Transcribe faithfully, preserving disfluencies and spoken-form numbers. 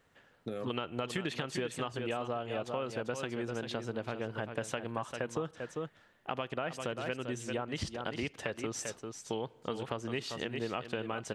Ja. So, na, natürlich so, kannst natürlich du jetzt nach einem Jahr sagen, ja toll, es wäre besser gewesen, wenn ich das in der Vergangenheit besser gemacht hätte. Aber gleichzeitig, wenn du dieses Jahr nicht erlebt hättest, so, also quasi nicht in dem aktuellen Mindset